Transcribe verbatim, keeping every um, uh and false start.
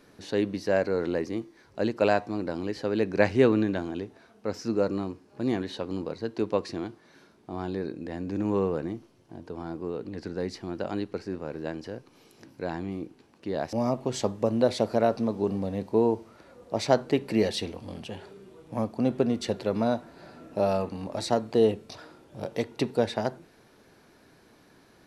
सही विचारहरूलाई चाहिँ अलिक कलात्मक ढङ्गले सबैले ग्राह्य हुने ढङ्गले प्रस्तुत गर्न पनि हामीले सक्नुपर्छ। त्यो पक्षमा उहाँले ध्यान दिनुभयो भने त उहाँको नेतृत्वदायी क्षमता अझै प्रस्तुत भएर जान्छ र हामी के आशा। उहाँको सबभन्दा सकारात्मक गुण भनेको असाध्यै क्रियाशील हुनुहुन्छ। उहाँ कुनै पनि क्षेत्रमा असाध्यै एक्टिभका साथ